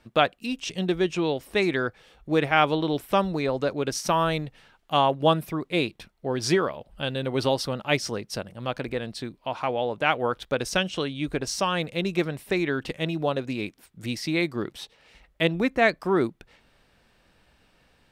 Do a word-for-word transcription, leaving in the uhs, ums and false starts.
but each individual fader would have a little thumb wheel that would assign uh, one through eight or zero. And then there was also an isolate setting. I'm not going to get into how all of that works, but essentially you could assign any given fader to any one of the eight V C A groups. And with that group,